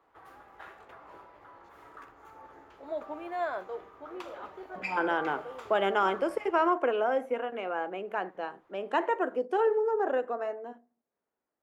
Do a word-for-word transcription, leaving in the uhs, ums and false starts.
No, no, no. Bueno, no, entonces vamos por el lado de Sierra Nevada. Me encanta. Me encanta porque todo el mundo me recomienda.